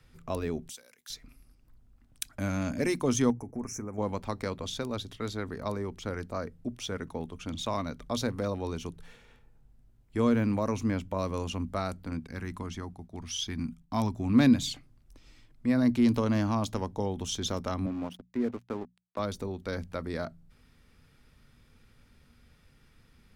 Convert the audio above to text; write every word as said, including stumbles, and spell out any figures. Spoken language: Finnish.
aliupseeriksi. Erikoisjoukkokurssille voivat hakeutua sellaiset reservi-aliupseeri- tai upseerikoulutuksen saaneet asevelvollisut, joiden varusmiespalvelus on päättynyt erikoisjoukkokurssin alkuun mennessä. Mielenkiintoinen ja haastava koulutus sisältää muun muassa tiedustelutaistelutehtäviä,